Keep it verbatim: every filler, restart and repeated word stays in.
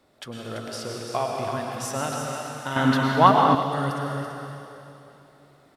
to another episode of Behind the Facade. And what on earth